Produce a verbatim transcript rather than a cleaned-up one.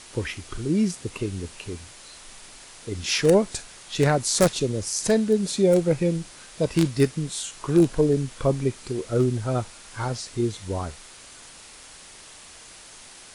for she pleased the King of Kings. In short, she had such an ascendancy over him that he didn't scruple in public to own her as his wife.